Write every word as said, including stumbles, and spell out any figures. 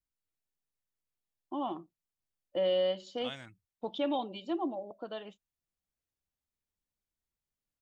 Aa, ee, şey Aynen. Pokemon diyeceğim ama o kadar eski.